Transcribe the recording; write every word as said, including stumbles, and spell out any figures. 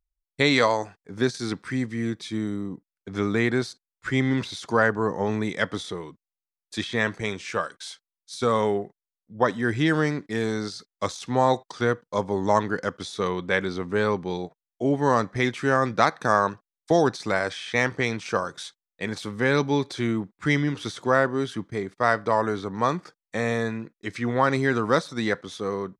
Hey y'all, this is a preview to the latest premium subscriber only episode to Champagne Sharks. So, what you're hearing is a small clip of a longer episode that is available over on patreon.com forward slash Champagne Sharks. And it's available to premium subscribers who pay five dollars a month. And if you want to hear the rest of the episode,